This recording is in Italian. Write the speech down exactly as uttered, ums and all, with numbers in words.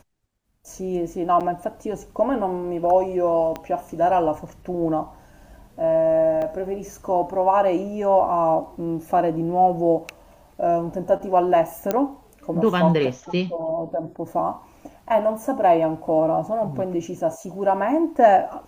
Sì, sì, no, ma infatti io siccome non mi voglio più affidare alla fortuna, eh, preferisco provare io a mm, fare di nuovo eh, un tentativo all'estero, come ho Dove fatto andresti? appunto tempo fa, e non saprei ancora, sono un po' indecisa. Sicuramente